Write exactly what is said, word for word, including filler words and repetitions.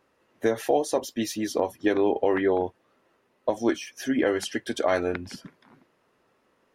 There are four subspecies of yellow oriole, of which three are restricted to islands.